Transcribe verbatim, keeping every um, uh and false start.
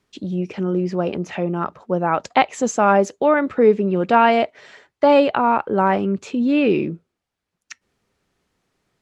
you can lose weight and tone up without exercise or improving your diet, they are lying to you.